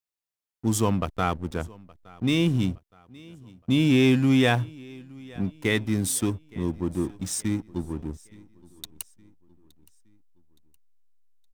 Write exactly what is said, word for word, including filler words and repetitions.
ụzọ mbata Abuja n'ihi n'ihi elu ya nke dị nso n'obodo isi obodo.